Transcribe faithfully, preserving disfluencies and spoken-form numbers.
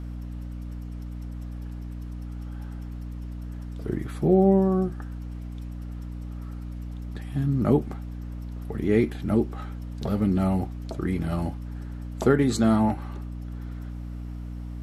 thirty-four, ten, nope, forty-eight, nope, eleven, no, three, no, thirties, no,